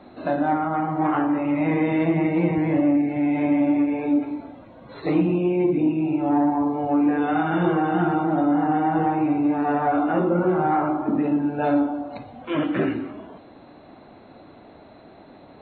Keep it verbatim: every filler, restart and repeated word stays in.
السلام عليك سيدي ومولاي يا أبا عبد الله